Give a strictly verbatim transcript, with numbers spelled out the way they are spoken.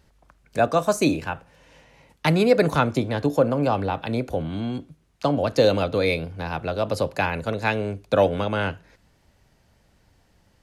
แล้วก็ข้อสี่ครับอันนี้เนี่ยเป็นความจริงนะทุกคนต้องยอมรับอันนี้ผมต้องบอกว่าเจอมากับตัวเองนะครับแล้วก็ประสบการณ์ค่อนข้างตรงมาก